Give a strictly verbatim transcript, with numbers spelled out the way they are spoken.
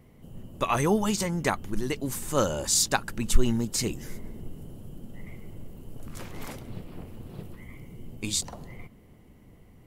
but I always end up with a little fur stuck between me teeth. Is...